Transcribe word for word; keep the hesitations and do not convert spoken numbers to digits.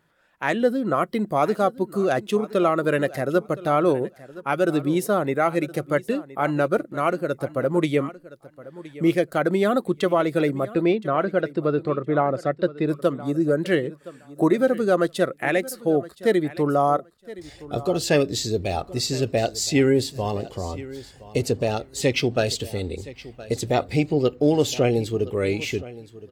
அல்லது நாட்டின் பாதுகாப்புக்கு அச்சுறுத்தலானவர் என கருதப்பட்டாலோ அவரது விசா நிராகரிக்கப்பட்டு அந்நபர் நாடு கடத்தப்பட முடியும். மிக கடுமையான குற்றவாளிகளை மட்டுமே நாடு கடத்துவது தொடர்பிலான சட்ட திருத்தம் இது என்று குடிவரவு அமைச்சர் அலெக்ஸ் ஹோக் தெரிவித்துள்ளார். I've got to say what this is about. This is about serious violent crime. It's about sexual based offending. It's about people that all Australians would agree should